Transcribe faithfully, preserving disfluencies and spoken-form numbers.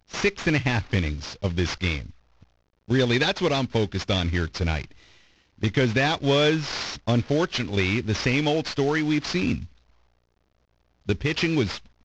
six and a half innings of this game. Really, that's what I'm focused on here tonight. Because that was, unfortunately, the same old story we've seen. The pitching was